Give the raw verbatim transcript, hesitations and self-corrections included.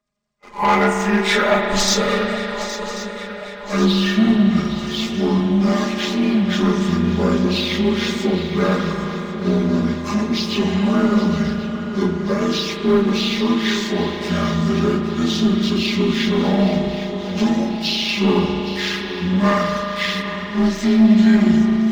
On a future episode, as humans were naturally driven by the search for better, but when it comes to hiring, the best way to search for a candidate isn't to search at all. Don't search, match with Indeed.